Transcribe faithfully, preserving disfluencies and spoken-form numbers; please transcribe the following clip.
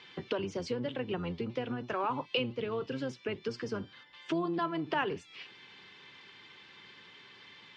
actualización del reglamento interno de trabajo, entre otros aspectos que son fundamentales.